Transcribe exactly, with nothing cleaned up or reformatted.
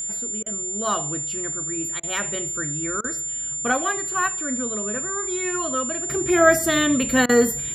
Absolutely in love with Juniper Breeze. I have been for years, but I wanted to talk to her and do a little bit of a review, a little bit of a comparison, because